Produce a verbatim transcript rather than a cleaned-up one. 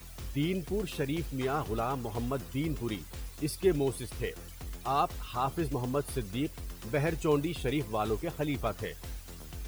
दीनपुर शरीफ मियाँ गुलाम मोहम्मद दीनपुरी इसके मोसिस थे। आप हाफिज मोहम्मद सिद्दीक बहरचोंडी शरीफ वालों के खलीफा थे।